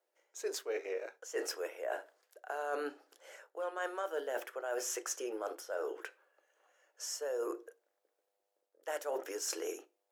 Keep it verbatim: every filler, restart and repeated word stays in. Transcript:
Since we're here. Since we're here. Um, well, my mother left when I was sixteen months old. So that obviously